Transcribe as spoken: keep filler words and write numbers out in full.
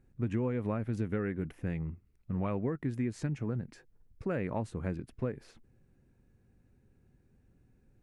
The joy of life is a very good thing, and while work is the essential in it, play also has its place.